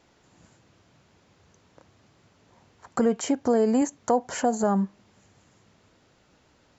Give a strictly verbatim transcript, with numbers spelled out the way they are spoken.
включи плейлист топ шазам